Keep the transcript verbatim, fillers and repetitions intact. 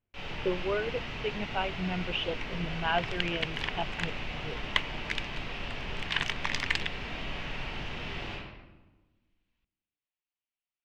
The word signifies membership in the Masorean ethnic group.